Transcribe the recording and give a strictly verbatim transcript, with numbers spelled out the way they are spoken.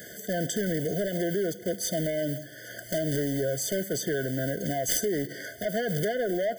form to me, but what I'm going to do is put some on on the uh, surface here in a minute, and I'll see. I've had better luck